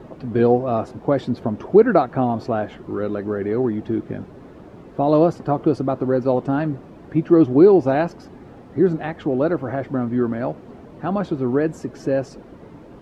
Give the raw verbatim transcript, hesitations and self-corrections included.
to Bill uh, some questions from twitter.com slash Redleg Radio, where you too can follow us and talk to us about the Reds all the time. Petros Wills asks, here's an actual letter for Hash Brown Viewer Mail. How much does a Reds success